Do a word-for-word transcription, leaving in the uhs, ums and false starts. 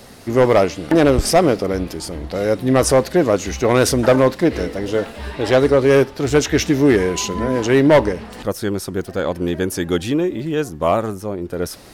i wyobraźnię. Nie no, same talenty są, to nie ma co odkrywać już, one są dawno odkryte, także ja tylko je troszeczkę szlifuję jeszcze, no, jeżeli mogę. Pracujemy sobie tutaj od mniej więcej godziny i jest bardzo interesujące.